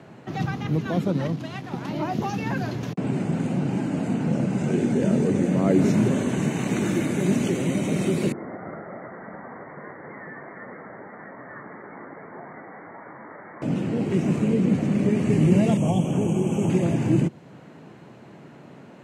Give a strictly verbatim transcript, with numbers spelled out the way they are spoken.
No passa não. Vai, Poliana. É água demais. Esse aqui não era barco.